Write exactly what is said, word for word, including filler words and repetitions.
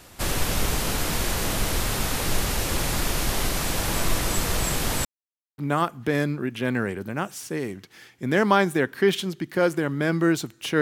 Not been regenerated. They're not saved. In their minds, they are Christians because they're members of church.